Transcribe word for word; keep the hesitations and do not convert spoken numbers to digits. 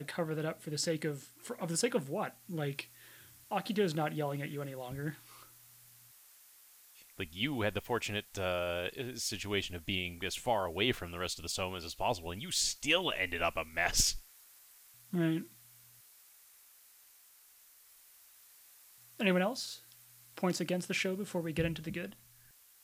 cover that up for the sake of for, of the sake of what? Like, Akito's not yelling at you any longer. Like, you had the fortunate uh, situation of being as far away from the rest of the Somas as possible, and you still ended up a mess. Right. Anyone else? Points against the show before we get into the good?